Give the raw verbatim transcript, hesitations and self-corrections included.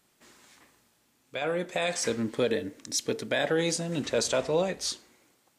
Battery packs have been put in. Let's put the batteries in and test out the lights.